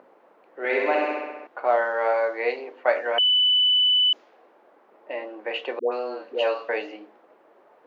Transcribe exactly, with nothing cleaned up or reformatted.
Ramen, karaage, fried rice, and vegetable jalfrezi.